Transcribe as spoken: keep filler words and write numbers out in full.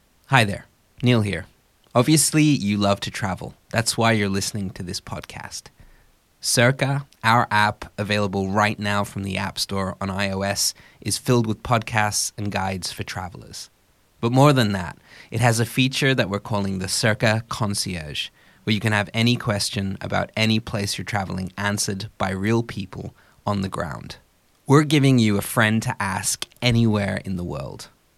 Hi there, Neil here. Obviously, you love to travel. That's why you're listening to this podcast. Cerca, our app available right now from the App Store on iOS, is filled with podcasts and guides for travelers. But more than that, it has a feature that we're calling the Cerca Concierge, where you can have any question about any place you're traveling answered by real people on the ground. We're giving you a friend to ask anywhere in the world.